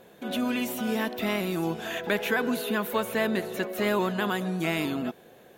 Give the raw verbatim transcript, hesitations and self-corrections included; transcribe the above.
Julie see a train, but troubles you for seven, so tell no man.